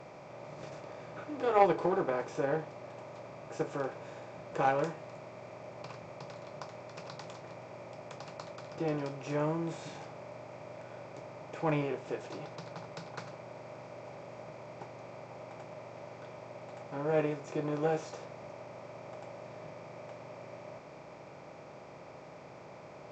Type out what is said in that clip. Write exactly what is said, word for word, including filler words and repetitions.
Got all the quarterbacks there, except for Kyler. Daniel Jones, twenty-eight of fifty. Alrighty, let's get a new list.